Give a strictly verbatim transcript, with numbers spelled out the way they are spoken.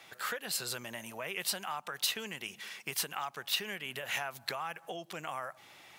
criticism in any way. It's an opportunity. It's an opportunity to have God open our